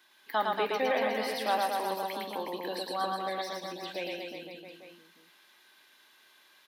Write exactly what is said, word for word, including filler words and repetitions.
Become bitter and distrustful of people because one person betrayed me.